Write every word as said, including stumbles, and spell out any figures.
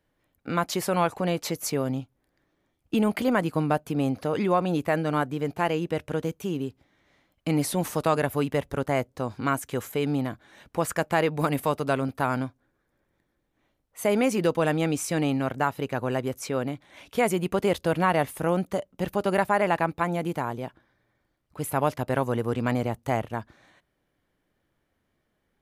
Ma ci sono alcune eccezioni. In un clima di combattimento gli uomini tendono a diventare iperprotettivi e nessun fotografo iperprotetto, maschio o femmina, può scattare buone foto da lontano. Sei mesi dopo la mia missione in Nord Africa con l'aviazione, chiesi di poter tornare al fronte per fotografare la campagna d'Italia. Questa volta però volevo rimanere a terra.